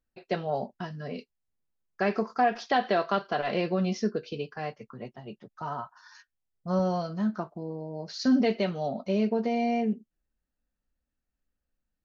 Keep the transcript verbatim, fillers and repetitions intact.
言っても、あの、外国から来たって分かったら英語にすぐ切り替えてくれたりとか、うん、なんかこう、住んでても英語で